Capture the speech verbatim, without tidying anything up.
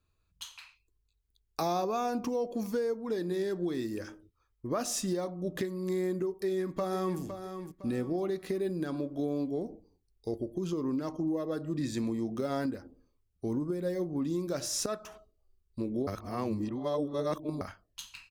Abantu okuva ebule n'ebweya basiyagguka eŋŋendo empanvu ne boolekera e Namugongo okukuza olunaku lw'abajulizi mu Uganda olubeerayo buli nga ssatu mu gwakawumirwawo.